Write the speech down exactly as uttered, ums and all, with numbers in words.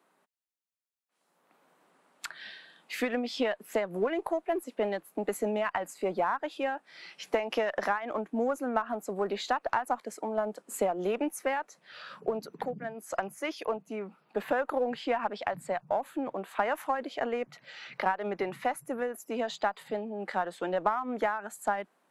Ich fühle mich hier sehr wohl in Koblenz. Ich bin jetzt ein bisschen mehr als vier Jahre hier. Ich denke, Rhein und Mosel machen sowohl die Stadt als auch das Umland sehr lebenswert. Und Koblenz an sich und die Bevölkerung hier habe ich als sehr offen und feierfreudig erlebt. Gerade mit den Festivals, die hier stattfinden, gerade so in der warmen Jahreszeit.